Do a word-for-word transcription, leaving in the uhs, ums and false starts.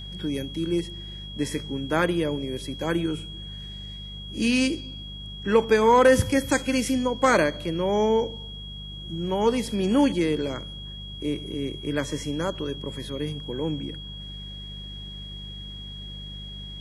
estudiantiles de secundaria, universitarios. Y lo peor es que esta crisis no para, que no, no disminuye la, eh, eh, el asesinato de profesores en Colombia.